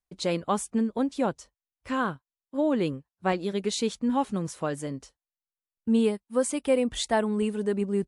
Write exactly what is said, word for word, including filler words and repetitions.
Jane Austen und J K Rowling, weil ihre Geschichten hoffnungsvoll sind. Mia, você quer emprestar um livro da biblioteca?